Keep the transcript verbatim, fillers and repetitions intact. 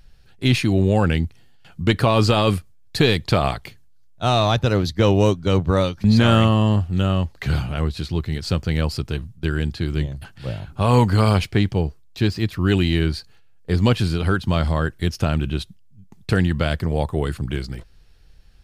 issue a warning because of TikTok. Oh, I thought it was go woke, go broke. Sorry. No, no. God, I was just looking at something else that they they're into. They, yeah, well. Oh gosh, people, just it really is. As much as it hurts my heart, it's time to just turn your back and walk away from Disney.